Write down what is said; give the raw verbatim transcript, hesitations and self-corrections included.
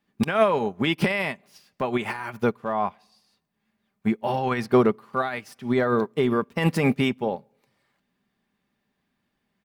No, we can't, but we have the cross. We always go to Christ. We are a repenting people.